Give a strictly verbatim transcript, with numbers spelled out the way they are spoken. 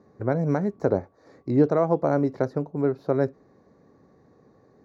hermana es maestra y yo trabajo para administración conversacional